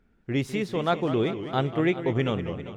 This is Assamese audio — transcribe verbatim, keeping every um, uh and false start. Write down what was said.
ঋষি ছোনাকলৈ আন্তৰিক অভিনন্দন।